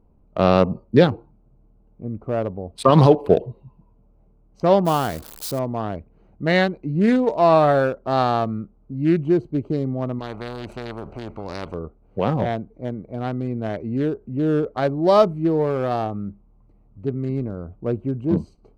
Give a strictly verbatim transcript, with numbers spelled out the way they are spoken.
Uh, yeah. Incredible. So I'm hopeful. So am I. So am I. Man, you are, um, you just became one of my very favorite people ever. Wow. And, and, and I mean that. You're, you're, I love your, um, demeanor. Like, you're just,